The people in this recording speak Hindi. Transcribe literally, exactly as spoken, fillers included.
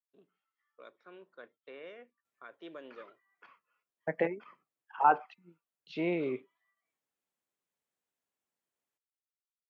प्रथम कटे हाथी बन जाऊं। कटे हाथी जी